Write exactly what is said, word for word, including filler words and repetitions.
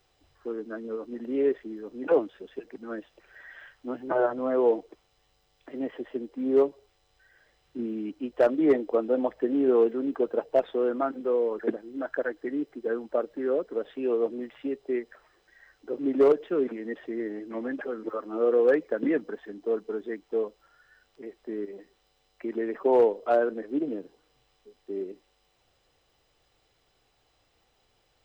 fue en el año dos mil diez y dos mil once, o sea que no es no es nada nuevo en ese sentido. Y, y también cuando hemos tenido el único traspaso de mando de las mismas características de un partido a otro ha sido dos mil siete, dos mil ocho, y en ese momento el gobernador Obey también presentó el proyecto este, que le dejó a Ernest Wiener. Este,